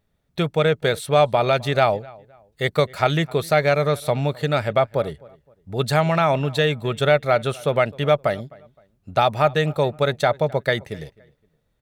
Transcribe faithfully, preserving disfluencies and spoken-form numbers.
ମୃତ୍ୟୁ ପରେ ପେଶୱା ବାଲାଜୀ ରାଓ ଏକ ଖାଲି କୋଷାଗାରର ସମ୍ମୁଖୀନ ହେବା ପରେ ବୁଝାମଣା ଅନୁଯାୟୀ ଗୁଜରାଟ ରାଜସ୍ୱ ବାଣ୍ଟିବା ପାଇଁ ଦାଭାଦେଙ୍କ ଉପରେ ଚାପ ପକାଇଥିଲେ ।